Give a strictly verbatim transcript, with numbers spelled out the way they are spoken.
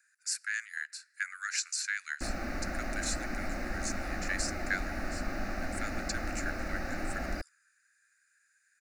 The Spaniards and the Russian sailors took up their sleeping quarters in the adjacent galleries and found the temperature quite comfortable.